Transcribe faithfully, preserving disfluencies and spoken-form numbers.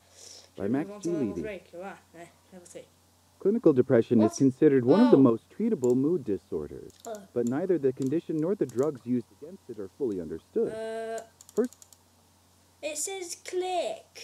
by Max Gileadi. Clinical depression is considered one of the most treatable mood disorders, but neither the condition nor the drugs used against it are fully understood. Uh, First, it says click.